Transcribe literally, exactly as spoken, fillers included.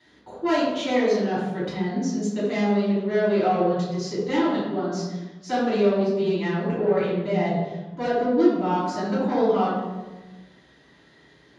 Quite chairs enough for ten, since the family had rarely all wanted to sit down at once, somebody always being out or in bed, but the wood box and the coal hod